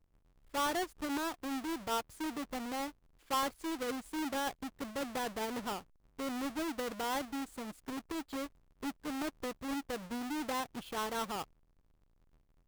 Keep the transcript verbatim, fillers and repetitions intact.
फारस थमां उं'दी बापसी दे कन्नै फारसी रइसें दा इक बड्डा दल हा ते मुगल दरबार दी संस्कृति च इक म्हत्तवपूर्ण तब्दीली दा इशारा हा।